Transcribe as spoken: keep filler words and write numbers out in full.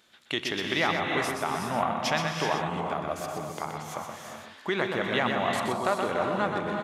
che celebriamo quest'anno a cento anni dalla scomparsa. Quella che abbiamo ascoltato era una delle